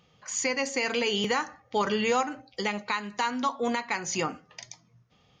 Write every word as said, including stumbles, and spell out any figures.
C de ser leída por Lorne cantando una canción.